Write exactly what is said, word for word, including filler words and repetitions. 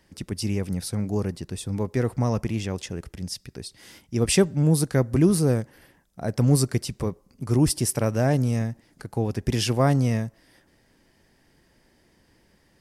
типа деревни в своем городе. То есть он, во-первых, мало переезжал человек, в принципе. То есть. И вообще музыка блюза — это музыка типа грусти, страдания, какого-то переживания.